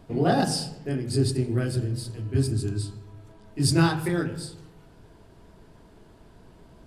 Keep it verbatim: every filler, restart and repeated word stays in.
less than existing residents and businesses is not fairness.